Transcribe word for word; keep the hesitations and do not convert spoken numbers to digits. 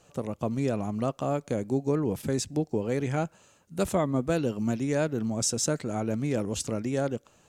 الرقمية العملاقة كجوجل وفيسبوك وغيرها دفع مبالغ مالية للمؤسسات الإعلامية الأسترالية